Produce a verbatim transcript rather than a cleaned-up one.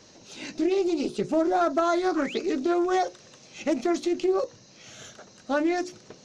Presidente for a biography in the world and persecute on it